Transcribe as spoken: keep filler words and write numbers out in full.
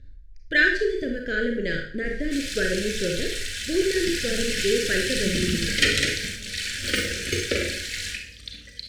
ప్రాచీనతమ కాలమున నర్దాని స్వరము చోట పూర్ణాని స్వరము ఏ పలకబడింది.